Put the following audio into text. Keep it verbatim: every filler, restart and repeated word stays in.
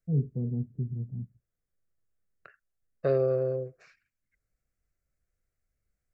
ou pas dans ce que je raconte? Euh,